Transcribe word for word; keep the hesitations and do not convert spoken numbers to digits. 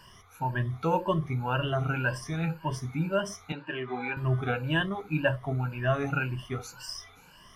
Fomentó continuar las relaciones positivas entre el gobierno ucraniano y las comunidades religiosas.